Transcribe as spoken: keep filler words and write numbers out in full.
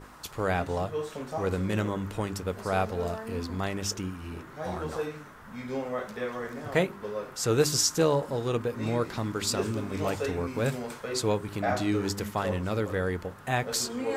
parabola, where the minimum point of the parabola is minus d e r naught. Okay, so this is still a little bit more cumbersome than we'd like to work with. So what we can do is define another variable x